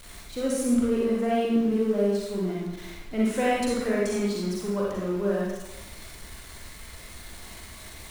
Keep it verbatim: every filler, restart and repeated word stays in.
She was simply a vain, middle-aged woman, and Freya took her attentions for what they were worth.